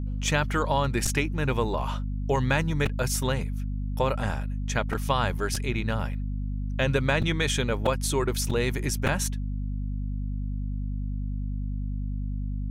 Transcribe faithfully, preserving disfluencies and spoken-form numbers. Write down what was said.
Chapter on the Statement of Allah, or Manumit a Slave, Quran, chapter five, verse eighty-nine. And the manumission of what sort of slave is best?